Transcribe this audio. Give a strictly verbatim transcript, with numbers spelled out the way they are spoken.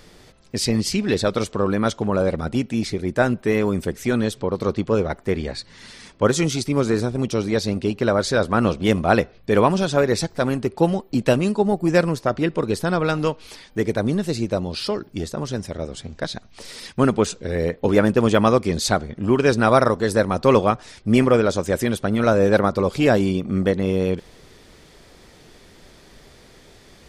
sensibles a otros problemas como la dermatitis irritante o infecciones por otro tipo de bacterias. Por eso insistimos desde hace muchos días en que hay que lavarse las manos. Bien, vale, pero vamos a saber exactamente cómo y también cómo cuidar nuestra piel, porque están hablando de que también necesitamos sol y estamos encerrados en casa. Bueno, pues eh, obviamente hemos llamado a quien sabe. Lourdes Navarro, que es dermatóloga, miembro de la Asociación Española de Dermatología y Bene...